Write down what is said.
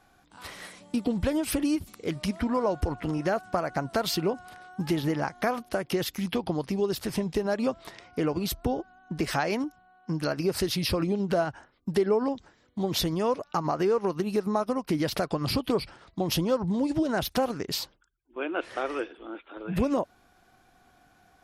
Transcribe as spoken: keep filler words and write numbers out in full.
Y Cumpleaños Feliz, el título, la oportunidad para cantárselo desde la carta que ha escrito con motivo de este centenario el obispo de Jaén, de la diócesis oriunda de Lolo, Monseñor Amadeo Rodríguez Magro, que ya está con nosotros. Monseñor, muy buenas tardes. Buenas tardes, buenas tardes. Bueno,